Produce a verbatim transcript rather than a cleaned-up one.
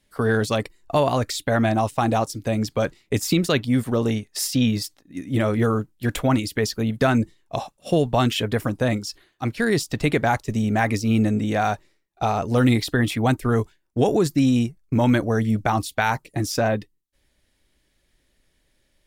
career is like, oh, I'll experiment, I'll find out some things. But it seems like you've really seized, you know, your your twenties, basically. You've done a whole bunch of different things. I'm curious to take it back to the magazine and the uh, uh, learning experience you went through. What was the moment where you bounced back and said,